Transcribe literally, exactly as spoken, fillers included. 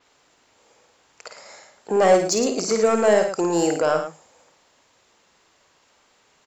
найди зеленая книга